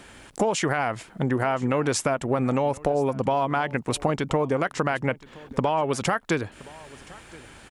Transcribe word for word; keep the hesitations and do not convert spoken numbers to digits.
Of course you have, and you have noticed that when the north pole of the bar magnet was pointed toward the electromagnet, the bar was attracted.